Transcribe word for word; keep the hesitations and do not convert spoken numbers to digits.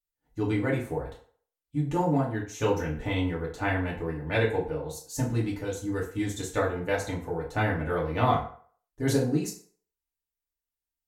You'll be ready for it. You don't want your children paying your retirement or your medical bills simply because you refuse to start investing for retirement early on. There's at least